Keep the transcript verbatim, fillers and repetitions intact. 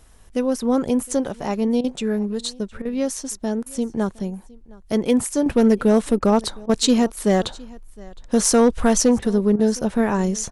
There was one instant of agony during which the previous suspense seemed nothing. An instant when the girl forgot what she had said, her soul pressing to the windows of her eyes.